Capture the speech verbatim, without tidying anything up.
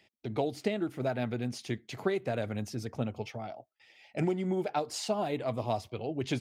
The gold standard for that evidence, to, to create that evidence, is a clinical trial. And when you move outside of the hospital, which is